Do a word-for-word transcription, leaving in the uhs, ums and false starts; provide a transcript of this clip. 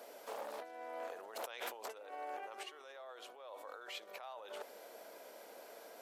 And we're thankful that, and I'm sure they are as well, for Urshan College.